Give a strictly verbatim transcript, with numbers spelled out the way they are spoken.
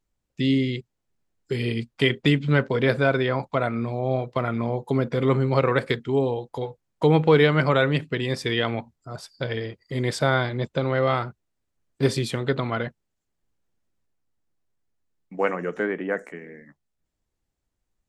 ¿Y eh, qué tips me podrías dar, digamos, para no, para no cometer los mismos errores que tú? O co- cómo podría mejorar mi experiencia, digamos, as- eh, en esa, en esta nueva decisión que tomaré? Bueno, yo te diría que